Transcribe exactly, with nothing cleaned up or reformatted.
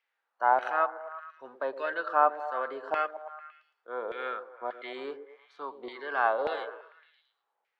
ตาครับผมไปก่อนเด้อครับสวัสดีครับเออเออหวัดดีโชคดีเด้อล่ะเอ้ย